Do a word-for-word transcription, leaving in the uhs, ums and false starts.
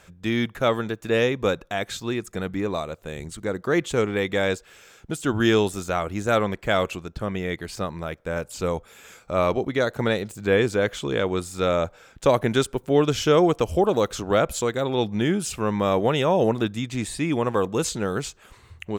dude covering it today, but actually it's going to be a lot of things. We got a great show today, guys. Mister Reels is out. He's out on the couch with a tummy ache or something like that. So uh, what we got coming at you today is actually I was uh, talking just before the show with the Hortilux rep, so I got a little news from uh, one of y'all, one of the D G C, one of our listeners,